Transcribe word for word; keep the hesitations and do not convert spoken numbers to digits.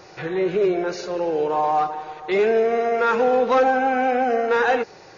أهله مسرورا إنه ظن أن